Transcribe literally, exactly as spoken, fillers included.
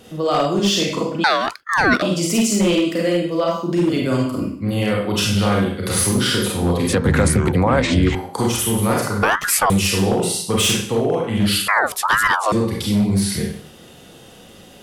была выше и крупнее. И действительно, я никогда не была худым ребенком. Мне очень жаль это слышать. Вот, я тебя прекрасно понимаю. И хочется узнать, когда началось вообще то или что в тебе такие мысли.